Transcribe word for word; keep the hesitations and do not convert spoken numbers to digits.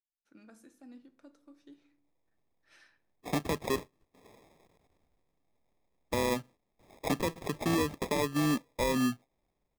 Und was ist eine Hypertrophie? Hypertrophie, äh, Hypertrophie ist quasi, ähm,